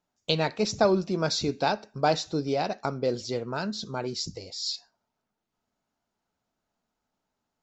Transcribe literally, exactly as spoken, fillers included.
En aquesta última ciutat va estudiar amb els germans maristes.